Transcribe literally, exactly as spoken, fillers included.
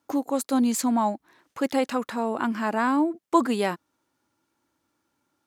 दुखु खस्थ'नि समाव फोथायथावथाव आंहा रावबो गैया।